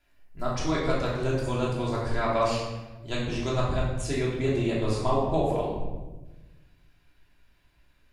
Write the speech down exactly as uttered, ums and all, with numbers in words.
Na człeka tak ledwo, ledwo zakrawasz, jakbyś go na prędce i od biedy jeno zmałpował.